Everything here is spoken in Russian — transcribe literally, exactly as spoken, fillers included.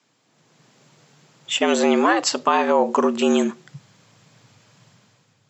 Чем занимается Павел Грудинин?